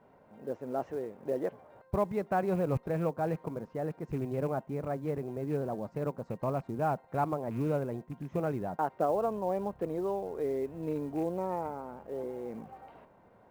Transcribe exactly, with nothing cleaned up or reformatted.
desenlace de, de ayer. Propietarios de los tres locales comerciales que se vinieron a tierra ayer en medio del aguacero que azotó la ciudad claman ayuda de la institucionalidad. Hasta ahora no hemos tenido eh, ninguna... Eh,